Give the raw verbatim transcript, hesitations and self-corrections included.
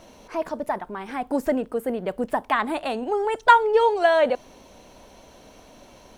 ให้เขาไปจัดดอกไม้ให้กูสนิทกูสนิทเดี๋ยวกูจัดการให้เองมึงไม่ต้องยุ่งเลยเดี๋ยว